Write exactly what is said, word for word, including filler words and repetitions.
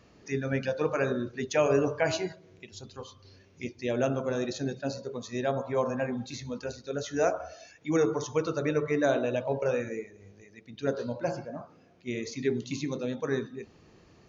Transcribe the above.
este, nomenclator para el flechado de dos calles, que nosotros, este, hablando con la Dirección de Tránsito, consideramos que iba a ordenar muchísimo el tránsito de la ciudad. Y bueno, por supuesto también lo que es la, la, la compra de, de, de, de pintura termoplástica, ¿no? Que sirve muchísimo también por el,